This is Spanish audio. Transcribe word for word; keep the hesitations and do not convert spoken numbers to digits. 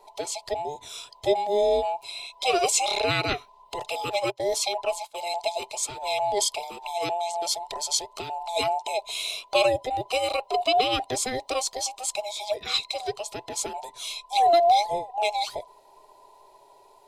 Entonces, como, como, quiero decir rara, porque la vida de siempre es diferente, ya que sabemos que la vida misma es un proceso cambiante, pero como que de repente me empecé otras cositas que dije yo, ay, ¿qué es lo que está pasando? Y un amigo me dijo,